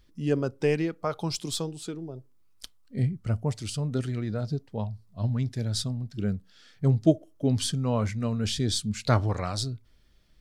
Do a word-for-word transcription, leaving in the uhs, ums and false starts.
e a matéria para a construção do ser humano. É, para a construção da realidade atual. Há uma interação muito grande. É um pouco como se nós não nascêssemos tábua rasa